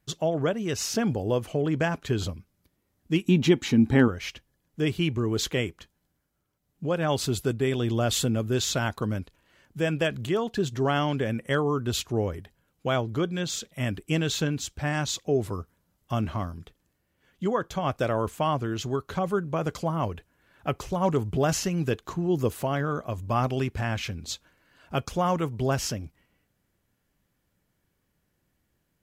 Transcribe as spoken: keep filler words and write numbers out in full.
was already a symbol of holy baptism. The Egyptian perished. The Hebrew escaped. What else is the daily lesson of this sacrament than that guilt is drowned and error destroyed, while goodness and innocence pass over unharmed? You are taught that our fathers were covered by the cloud, a cloud of blessing that cooled the fire of bodily passions, a cloud of blessing